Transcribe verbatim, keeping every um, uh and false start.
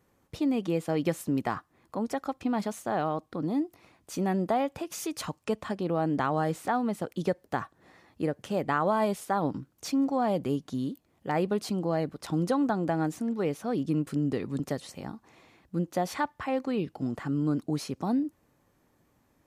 피내기에서 이겼습니다. 공짜 커피 마셨어요. 또는 지난달 택시 적게 타기로 한 나와의 싸움에서 이겼다. 이렇게 나와의 싸움, 친구와의 내기, 라이벌 친구와의 뭐 정정당당한 승부에서 이긴 분들 문자 주세요. 문자 샵 팔구일공, 단문 오십 원,